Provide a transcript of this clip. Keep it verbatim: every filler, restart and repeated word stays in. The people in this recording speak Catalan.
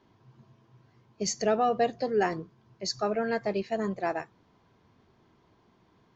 Es troba obert tot l'any, es cobra una tarifa d'entrada.